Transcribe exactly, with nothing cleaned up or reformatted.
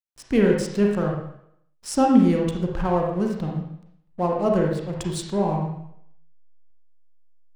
Spirits differ. Some yield to the power of wisdom, while others are too strong.